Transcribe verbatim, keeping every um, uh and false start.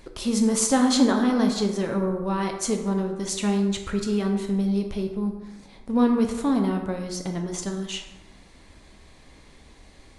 His moustache and eyelashes are all white, said one of the strange, pretty, unfamiliar people, the one with fine eyebrows and a moustache.